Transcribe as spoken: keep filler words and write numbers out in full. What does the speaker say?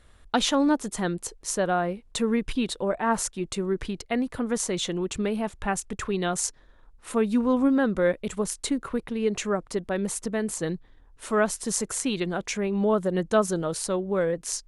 "I shall not attempt," said I, "to repeat or ask you to repeat any conversation which may have passed between us, for you will remember it was too quickly interrupted by Mister Benson for us to succeed in uttering more than a dozen or so words."